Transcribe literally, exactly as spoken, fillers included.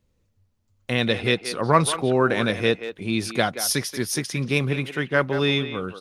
and a hit, a run scored and a hit. He's got sixteen game hitting streak, I believe, or